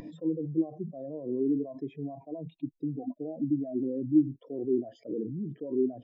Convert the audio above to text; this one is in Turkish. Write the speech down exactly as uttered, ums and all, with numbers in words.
Sonra da bunu artık dayanamadım. Öyle bir ateşim var falan ki gittim doktora. Bir geldi böyle bir torba ilaçla böyle bir torba ilaç